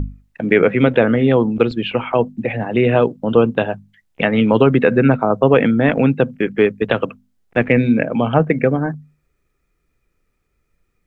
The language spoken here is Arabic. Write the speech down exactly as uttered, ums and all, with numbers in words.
كان بيبقى في مادة علمية والمدرس بيشرحها وبتمتحن عليها والموضوع انتهى. يعني الموضوع بيتقدم لك على طبق ما وانت ب- ب- بتاخده. لكن مرحلة الجامعة